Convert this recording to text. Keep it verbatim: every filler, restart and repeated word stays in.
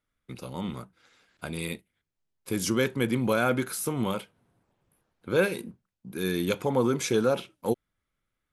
Tamam mı? Hani tecrübe etmediğim bayağı bir kısım var ve e, yapamadığım şeyler